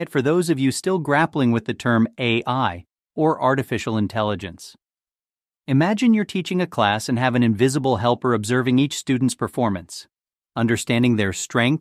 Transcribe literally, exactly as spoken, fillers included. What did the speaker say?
for those of you still grappling with the term A I, or artificial intelligence. Imagine you're teaching a class and have an invisible helper observing each student's performance, understanding their strengths,